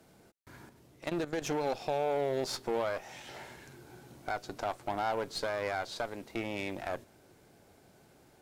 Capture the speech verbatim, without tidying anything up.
Individual holes, boy, that's a tough one. I would say uh, seventeen at